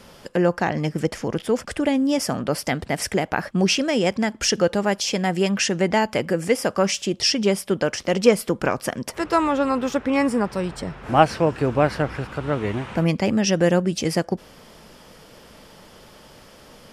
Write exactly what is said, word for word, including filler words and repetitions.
lokalnych wytwórców, które nie są dostępne w sklepach. Musimy jednak przygotować się na większy wydatek w wysokości trzydzieści do czterdziestu procent. Wiadomo, że no dużo pieniędzy na to idzie. Masło, kiełbasa, wszystko drogie, nie? Pamiętajmy, żeby robić zakupy